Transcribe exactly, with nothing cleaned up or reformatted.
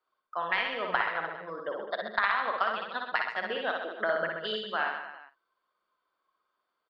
Còn nếu như bạn là một người đủ tỉnh táo và có nhận thức, bạn sẽ biết là cuộc đời bình yên và